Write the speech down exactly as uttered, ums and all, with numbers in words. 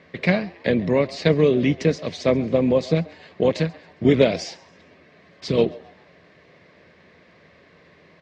and brought several liters of Zamzam water with us. So